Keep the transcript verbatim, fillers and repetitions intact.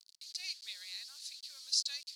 Indeed, Mary Ann, I think you are mistaken.